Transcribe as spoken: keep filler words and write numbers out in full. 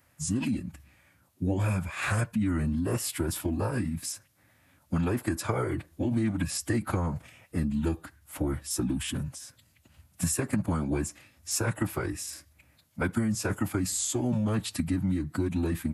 resilient will have happier and less stressful lives. When life gets hard, we'll be able to stay calm and look for solutions. The second point was sacrifice. My parents sacrificed so much to give me a good life in